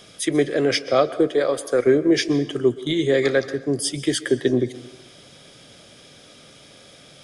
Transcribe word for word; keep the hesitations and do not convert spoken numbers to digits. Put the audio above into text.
sie mit einer Statue der aus der römischen Mythologie hergeleiteten Siegesgöttin begnügt.